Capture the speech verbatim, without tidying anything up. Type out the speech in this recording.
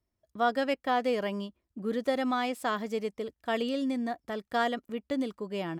വകവെക്കാതെയിറങ്ങി ഗുരുതരമായ സാഹചര്യത്തിൽ കളിയിൽനിന്ന് തൽക്കാലം വിട്ടുനിൽക്കുകയാണ്